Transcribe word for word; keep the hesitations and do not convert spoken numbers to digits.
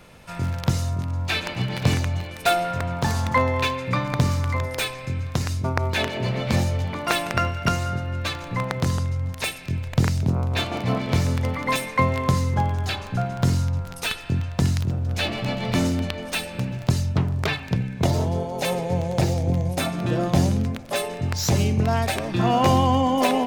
Seem like a home.